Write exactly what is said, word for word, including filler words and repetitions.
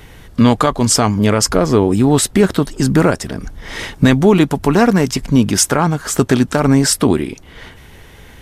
Но, как он сам мне рассказывал, его успех тут избирателен. Наиболее популярны эти книги в странах с тоталитарной историей.